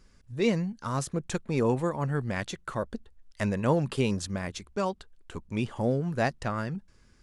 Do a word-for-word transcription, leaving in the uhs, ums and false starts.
Then Ozma took me over on her magic carpet, and the Gnome King's magic belt took me home that time.